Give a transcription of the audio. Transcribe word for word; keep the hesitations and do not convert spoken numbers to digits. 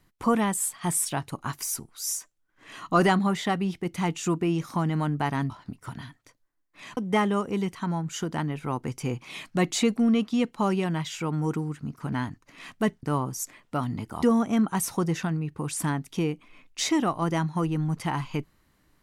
پر از حسرت و افسوس. آدم‌ها شبیه به تجربه خانمان برند می‌کنند. دلایل تمام شدن رابطه و چگونگی پایانش را مرور می‌کنند و داز به آن نگاه. دائم از خودشان می‌پرسند که چرا آدم‌های متعهد